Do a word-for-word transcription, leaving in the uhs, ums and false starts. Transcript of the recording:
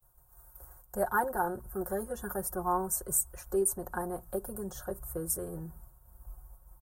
Der Eingang von griechischen Restaurants ist stets mit einer eckigen Schrift versehen.